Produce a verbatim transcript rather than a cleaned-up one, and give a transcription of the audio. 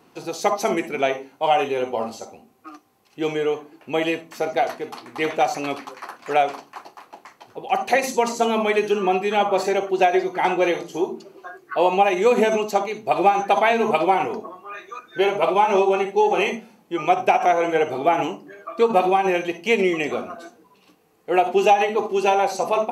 जस्तो सक्षम मित्रलाई अगाडि लिएर बढ्न सकौँ। यो मेरो मैले सरकार देवतासँग एउटा अब अट्ठाइस वर्षसँग मैले जुन मन्दिरमा बसेर पुजारीको काम गरेको छु, अब मलाई यो हेर्नु छ कि भगवान तपाईहरू भगवान हो, मेरो भगवान हो भने को भने यो मतदाताहरू मेरो भगवान हुन्। त्यो भगवानहरूले के निर्णय गर्नुहुन्छ? एउटा पुजारीको पूजालाई सफल